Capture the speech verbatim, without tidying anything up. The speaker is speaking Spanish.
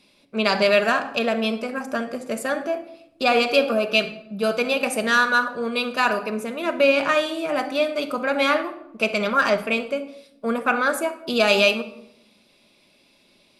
Mira, de verdad, el ambiente es bastante estresante y había tiempos de que yo tenía que hacer nada más un encargo, que me decía, mira, ve ahí a la tienda y cómprame algo, que tenemos al frente una farmacia y ahí hay